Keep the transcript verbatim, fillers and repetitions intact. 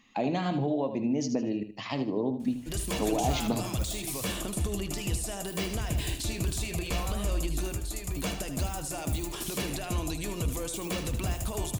اي نعم، هو بالنسبه للاتحاد الاوروبي هو اشبه